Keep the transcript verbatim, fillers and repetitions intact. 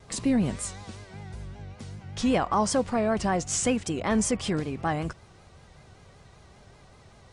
experience. Kia also prioritized safety and security by including